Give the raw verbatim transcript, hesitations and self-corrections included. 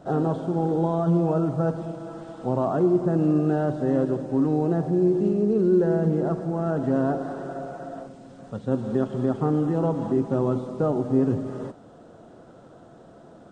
نصر الله والفتح ورأيت الناس يدخلون في دين الله أفواجا فسبح بحمد ربك واستغفره